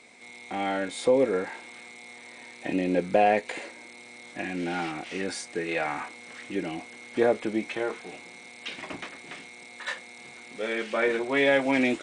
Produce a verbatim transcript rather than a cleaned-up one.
iron solder, and in the back and uh, is the uh, you know, you have to be careful. But by the way I went in